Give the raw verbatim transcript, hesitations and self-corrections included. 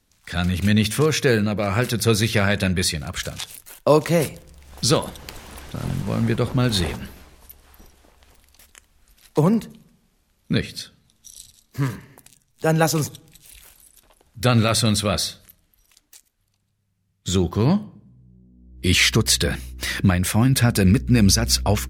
Kann ich mir nicht vorstellen, aber halte zur Sicherheit ein bisschen Abstand. Okay. So, dann wollen wir doch mal sehen. Und? Nichts. Hm. Dann lass uns... Dann lass uns was? Suko? Ich stutzte. Mein Freund hatte mitten im Satz auf